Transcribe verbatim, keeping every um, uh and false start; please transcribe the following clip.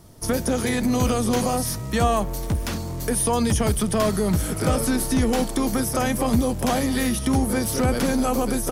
Wetter reden oder sowas? Ja, ist doch nicht heutzutage. Das ist die Hook, du bist einfach nur peinlich. Du willst rappen, aber bist